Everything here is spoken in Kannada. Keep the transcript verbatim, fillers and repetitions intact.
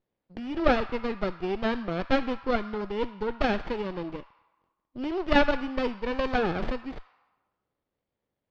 ಬೀರು ಆಯ್ಕೆಗಳ ಬಗ್ಗೆ ನಾನು ಮಾತಾಡಬೇಕು ಅನ್ನೋದೇ ದೊಡ್ಡ ಆಶ್ಚರ್ಯ ನನಗೆ. ನಿಮ್ಗೆ ಯಾವಾಗಿಂದ ಇದ್ರಲ್ಲೆಲ್ಲ ಆಸಕ್ತಿ